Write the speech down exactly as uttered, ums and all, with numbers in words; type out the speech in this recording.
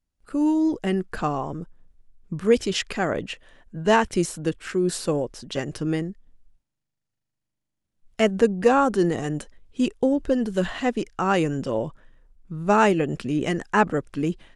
Cool and calm. British courage. That is the true sort, gentlemen. At the garden end, he opened the heavy iron door. Violently and abruptly,